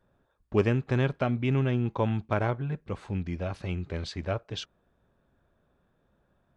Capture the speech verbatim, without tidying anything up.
pueden tener también una incomparable profundidad e intensidad de su